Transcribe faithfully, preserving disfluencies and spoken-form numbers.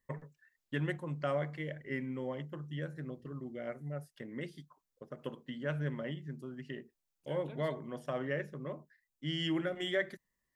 y él me contaba que eh, no hay tortillas en otro lugar más que en México, o sea, tortillas de maíz. Entonces dije, Ah, oh, claro, sí. wow, no sabía eso, ¿no? Y una amiga que